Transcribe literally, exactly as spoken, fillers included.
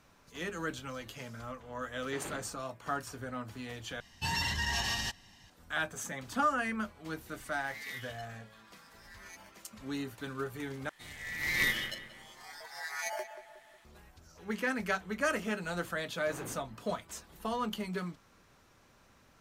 it originally came out, or at least I saw parts of it on V H S. At the same time, with the fact that we've been reviewing, we kind of got we got to hit another franchise at some point. Fallen Kingdom